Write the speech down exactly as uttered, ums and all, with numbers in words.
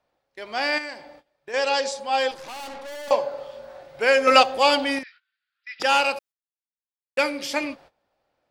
कि मैं डेरा इस्माइल खान को बैनुल अक़वामी तिजारत जंक्शन